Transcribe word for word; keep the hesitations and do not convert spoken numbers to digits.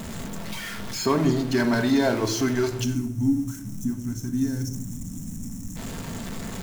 Sony llamaría a los suyos Yellow Book y ofrecería este.